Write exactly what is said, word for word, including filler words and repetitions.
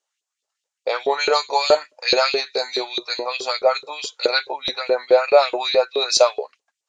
Egunerokoan eragiten diguten gauzak hartuz, errepublikaren beharra argudiatu dezagun.